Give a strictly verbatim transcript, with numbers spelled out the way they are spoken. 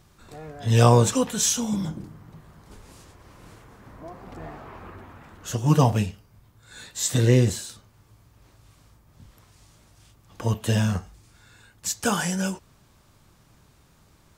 Ja, het gaat de zon. Zo goed, Abby. Still is. But uh, it's dying out.